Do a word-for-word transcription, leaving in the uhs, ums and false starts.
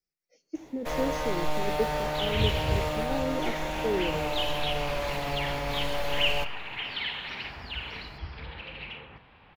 Strict nutrition can defeat almost entirely of failure.